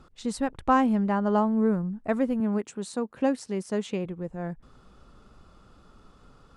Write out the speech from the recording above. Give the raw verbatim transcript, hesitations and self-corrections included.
She swept by him down the long room, everything in which was so closely associated with her.